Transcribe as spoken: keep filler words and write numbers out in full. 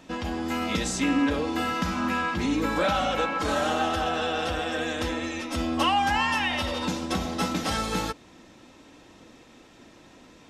Yes, you know me without a pride. All right.